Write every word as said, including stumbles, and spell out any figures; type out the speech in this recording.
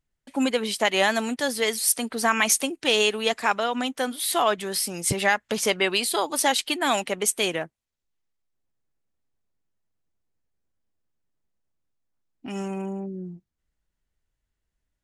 Comida vegetariana, muitas vezes você tem que usar mais tempero e acaba aumentando o sódio, assim. Você já percebeu isso ou você acha que não, que é besteira? Hum.